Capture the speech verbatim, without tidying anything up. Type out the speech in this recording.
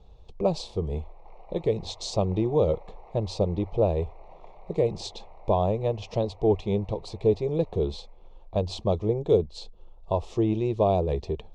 blasphemy against Sunday work and Sunday play, against buying and transporting intoxicating liquors and smuggling goods, are freely violated.